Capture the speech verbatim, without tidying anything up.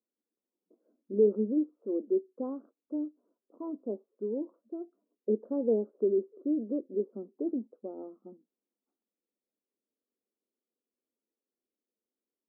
Le ruisseau Descartes prend sa source et traverse le sud de son territoire.